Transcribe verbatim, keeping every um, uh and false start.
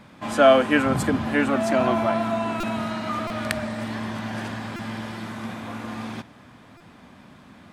So here's what it's gonna here's what it's gonna look like.